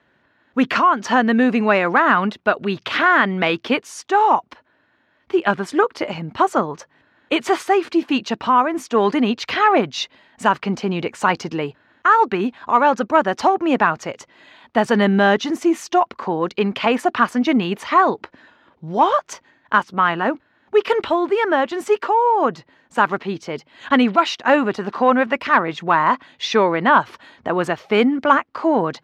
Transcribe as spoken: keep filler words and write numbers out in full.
We can't turn the moving way around, but we can make it stop. The others looked at him, puzzled. It's a safety feature Pa installed in each carriage, Zav continued excitedly. Albie, our elder brother, told me about it. There's an emergency stop cord in case a passenger needs help. What? Asked Milo. We can pull the emergency cord, Zav repeated, and he rushed over to the corner of the carriage where, sure enough, there was a thin black cord